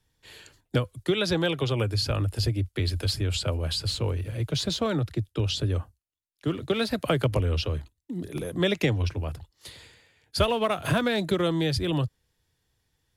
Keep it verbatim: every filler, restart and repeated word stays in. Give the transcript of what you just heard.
No kyllä se melko saletissa on, että sekin biisi tässä jossain vaiheessa soi. Ja eikö se soinutkin tuossa jo? Kyllä, kyllä se aika paljon soi. Melkein voisi luvata. Salovara Hämeenkyrön mies ilmoittaa.